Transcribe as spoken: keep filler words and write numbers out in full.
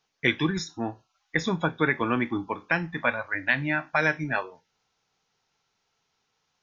El turismo es un factor económico importante para Renania-Palatinado.